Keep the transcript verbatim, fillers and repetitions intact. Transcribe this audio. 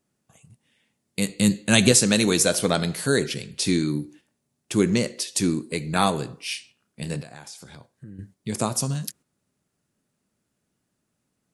And, and, and I guess in many ways, that's what I'm encouraging, to, to admit, to acknowledge, and then to ask for help. Hmm. Your thoughts on that?